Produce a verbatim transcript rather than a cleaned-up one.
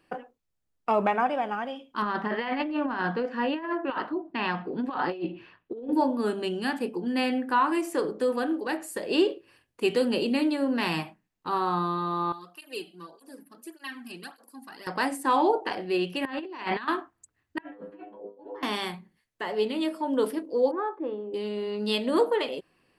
Ờ bà nói đi, bà nói đi. Ờ, thật ra nếu như mà tôi thấy á, loại thuốc nào cũng vậy, uống vô người mình á, thì cũng nên có cái sự tư vấn của bác sĩ. Thì tôi nghĩ nếu như mà ờ, cái việc mà uống thực phẩm chức năng thì nó cũng không phải là quá xấu, tại vì cái đấy là nó nó được phép uống mà. Tại vì nếu như không được phép uống á, thì ừ, nhà nước với lại